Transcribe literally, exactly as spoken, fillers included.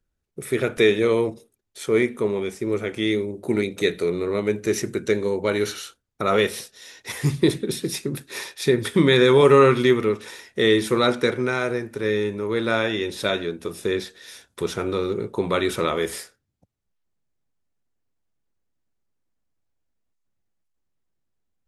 Fíjate, yo soy, como decimos aquí, un culo inquieto. Normalmente siempre tengo varios a la vez. Siempre, siempre me devoro los libros. Eh, suelo alternar entre novela y ensayo, entonces pues ando con varios a la vez.